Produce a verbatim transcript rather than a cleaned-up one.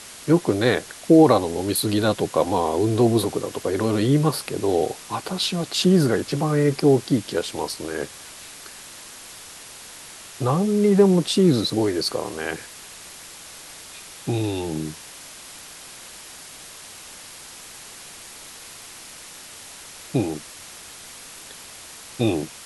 よくね、コーラの飲みすぎだとか、まあ、運動不足だとかいろいろ言いますけど、私はチーズが一番影響大きい気がしますね。何にでもチーズすごいですからね。うん。うん。うん。